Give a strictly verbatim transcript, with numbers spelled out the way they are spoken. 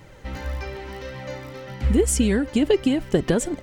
This year, give a gift that doesn't